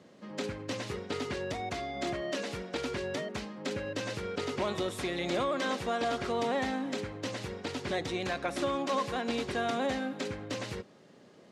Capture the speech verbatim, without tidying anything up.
Mwanzo siliniona falako wewe, na jina Kasongo kanita wewe.